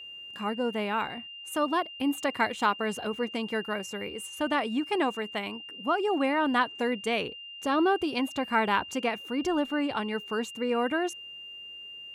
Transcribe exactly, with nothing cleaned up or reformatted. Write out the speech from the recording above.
Cargo they are. So let Instacart shoppers overthink your groceries so that you can overthink what you'll wear on that third date. Download the Instacart app to get free delivery on your first three orders